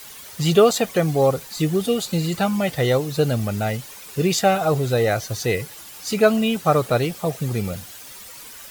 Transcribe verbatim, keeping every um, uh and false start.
जिद' सेप्टेम्बर जिगुजौ स्निजिथाम मायथाइयाव जोनोम मोननाय ऋचा आहूजाया सासे सिगांनि भारतारि फावखुंग्रिमोन।